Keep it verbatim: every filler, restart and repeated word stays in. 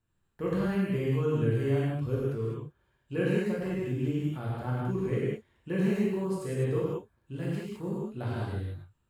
ᱴᱚᱴᱷᱟ ᱨᱮᱱ ᱵᱮᱝᱜᱚᱞ ᱞᱟᱹᱲᱦᱟᱹᱭᱟᱱ ᱯᱷᱟᱹᱫ ᱫᱚ ᱞᱟᱹᱲᱦᱟᱹᱭ ᱠᱟᱛᱮ ᱫᱤᱞᱞᱤ ᱟᱨ ᱠᱟᱱᱯᱩᱨ ᱨᱮ ᱞᱟᱹᱲᱦᱟᱹᱭ ᱨᱮᱠᱚ ᱥᱮᱞᱮᱫᱚᱜ ᱞᱟᱹᱜᱤᱫ ᱠᱚ ᱞᱟᱦᱟ ᱞᱮᱱᱟ ᱾